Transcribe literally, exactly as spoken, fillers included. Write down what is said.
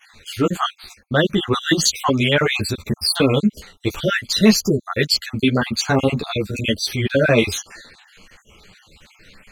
may be released from the areas of concern if high testing rates can be maintained over the next few days.